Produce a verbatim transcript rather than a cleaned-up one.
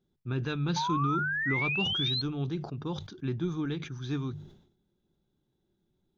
Madame Massonneau, le rapport que j'ai demandé comporte les deux volets que vous évoquez.